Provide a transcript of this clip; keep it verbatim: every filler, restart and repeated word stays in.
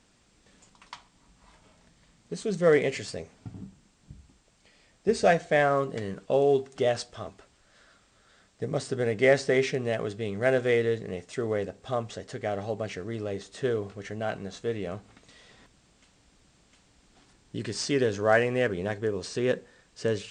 This was very interesting. This I found in an old gas pump. There must have been a gas station that was being renovated and they threw away the pumps. I took out a whole bunch of relays too, which are not in this video. You can see there's writing there, but you're not going to be able to see it. It says